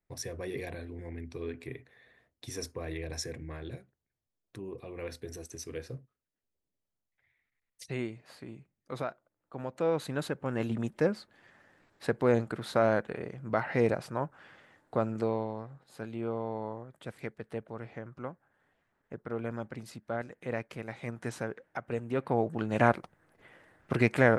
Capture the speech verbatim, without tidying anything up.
O sea, va a llegar algún momento de que quizás pueda llegar a ser mala. ¿Tú alguna vez pensaste sobre eso? Sí, sí. O sea, como todo, si no se pone límites, se pueden cruzar eh, barreras, ¿no? Cuando salió ChatGPT, por ejemplo, el problema principal era que la gente sab- aprendió cómo vulnerarlo. Porque claro,